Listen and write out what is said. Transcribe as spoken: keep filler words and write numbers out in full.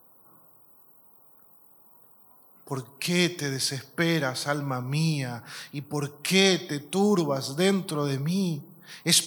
¿Por qué te desesperas, alma mía? ¿Y por qué te turbas dentro de mí?